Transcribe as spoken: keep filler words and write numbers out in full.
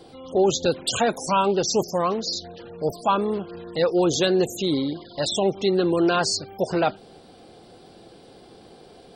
Hos très grandes souffrances, aux femmes et aux jeunes filles, elles sont une menace pour la paix.